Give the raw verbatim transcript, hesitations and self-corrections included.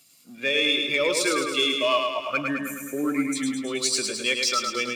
They, they also gave up one hundred forty-two points to the Knicks on win